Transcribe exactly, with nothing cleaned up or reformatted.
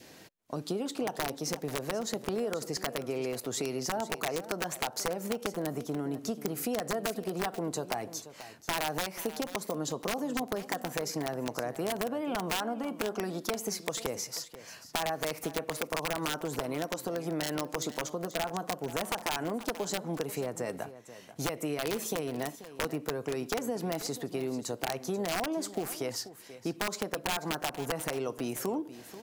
Ο κύριος Κυλακάκης επιβεβαίωσε πλήρως τις καταγγελίες του ΣΥΡΙΖΑ, αποκαλύπτοντας τα ψεύδη και την αντικοινωνική κρυφή ατζέντα του Κυριάκου Μητσοτάκη. Παραδέχθηκε πως στο μεσοπρόθεσμο που έχει καταθέσει η Νέα Δημοκρατία δεν περιλαμβάνονται οι προεκλογικές της υποσχέσεις. Παραδέχτηκε πως το πρόγραμμά τους δεν είναι κοστολογημένο, πως υπόσχονται πράγματα που δεν θα κάνουν και πως έχουν κρυφή ατζέντα. Γιατί η αλήθεια είναι ότι οι προεκλογικές δεσμεύσεις του κυρίου Μητσοτάκη είναι όλες κούφιες. Υπόσχεται πράγματα που δεν θα υλοποιηθούν